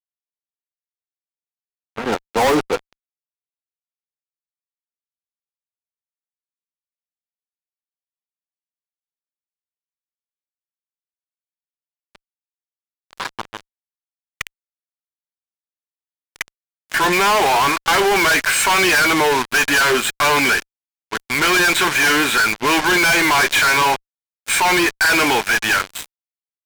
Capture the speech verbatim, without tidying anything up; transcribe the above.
Läufe. From now on, I will make funny animal videos only, with millions of views, and will rename my channel Funny Animal Videos.